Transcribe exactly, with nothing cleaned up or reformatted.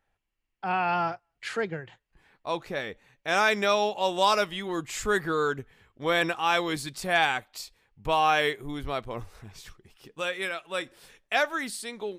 Uh, triggered. Okay, and I know a lot of you were triggered when I was attacked by who was my opponent last week. Like, you know, like every single